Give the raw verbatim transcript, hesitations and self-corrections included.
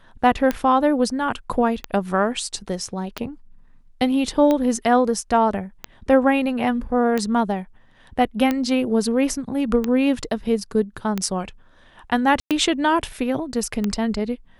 that her father was not quite averse to this liking, and he told his eldest daughter, the reigning emperor's mother, that Genji was recently bereaved of his good consort, and that he should not feel discontented